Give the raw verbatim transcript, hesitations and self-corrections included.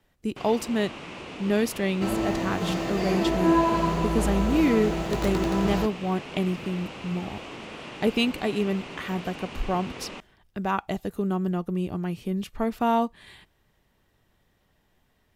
the ultimate no strings attached arrangement, because I knew that they would never want anything more. I think I even had like a prompt about ethical non-monogamy on my Hinge profile.